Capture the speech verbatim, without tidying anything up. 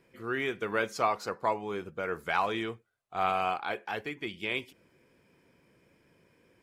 agree that the Red Sox are probably the better value. Uh, I, I think the Yankees